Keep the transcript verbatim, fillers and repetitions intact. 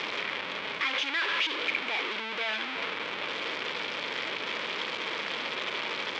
I cannot pick that leader.